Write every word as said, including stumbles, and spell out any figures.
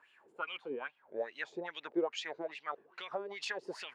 stanu czuję. Jeszcze nie, bo dopiero przyjechaliśmy. Kochani, cześć, to są